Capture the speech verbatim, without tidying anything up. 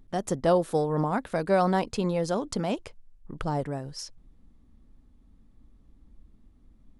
"That's a doleful remark for a girl nineteen years old to make," replied Rose.